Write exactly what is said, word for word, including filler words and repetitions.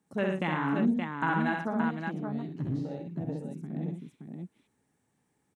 close down, close down. Um, and that's where my um, and that's where my actually my business partner.